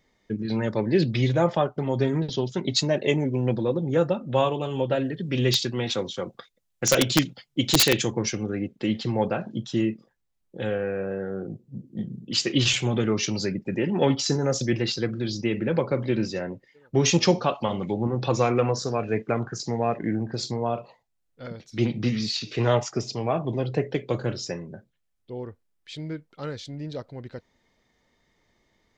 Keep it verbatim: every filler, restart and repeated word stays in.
Birine yapabiliriz. Birden farklı modelimiz olsun. İçinden en uygununu bulalım ya da var olan modelleri birleştirmeye çalışalım. Mesela iki, iki şey çok hoşumuza gitti. İki model, iki e, işte iş modeli hoşumuza gitti diyelim. O ikisini nasıl birleştirebiliriz diye bile bakabiliriz yani. Değil mi? Bu işin çok katmanlı bu. Bunun pazarlaması var, reklam kısmı var, ürün kısmı var, Evet. bir, bir finans kısmı var. Bunları tek tek bakarız seninle. Doğru. Şimdi hani şimdi deyince aklıma birkaç